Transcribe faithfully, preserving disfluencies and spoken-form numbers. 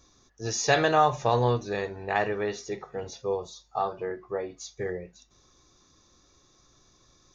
The Seminole followed the nativistic principles of their Great Spirit.